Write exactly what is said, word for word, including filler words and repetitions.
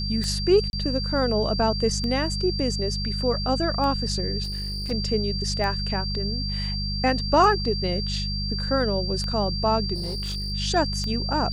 You speak to the colonel about this nasty business before other officers, continued the staff captain, and Bogdanich, the colonel was called Bogdanich, shuts you up.